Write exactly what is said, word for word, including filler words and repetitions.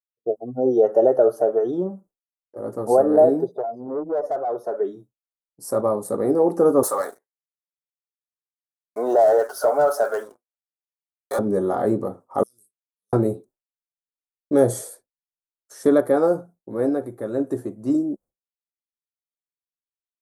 تسعمية وتلاتة وسبعين تلاتة ولا وسبعين تسعمية وسبعة وسبعين؟ سبعة وسبعين، أقول تلاتة وسبعين. لا، هي تسعمية وسبعين. يا ابن اللعيبة حرامي. ماشي، أخش لك أنا بما إنك اتكلمت في الدين.